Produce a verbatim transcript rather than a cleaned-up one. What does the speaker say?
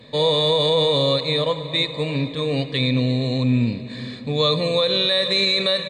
ربكم توقنون وهو الذي مد